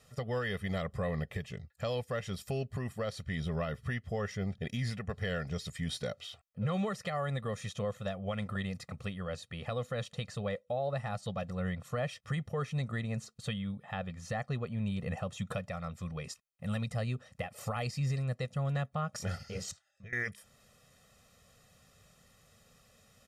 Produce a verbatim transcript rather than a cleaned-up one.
have to worry if you're not a pro in the kitchen. HelloFresh's foolproof recipes arrive pre-portioned and easy to prepare in just a few steps. No more scouring the grocery store for that one ingredient to complete your recipe. HelloFresh takes away all the hassle by delivering fresh, pre-portioned ingredients so you have exactly what you need and it helps you cut down on food waste. And let me tell you, that fry seasoning that they throw in that box is... it's